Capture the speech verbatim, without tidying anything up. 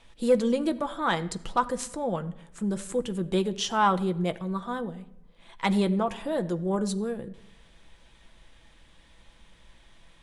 He had lingered behind to pluck a thorn from the foot of a beggar child he had met on the highway, and he had not heard the warder's word.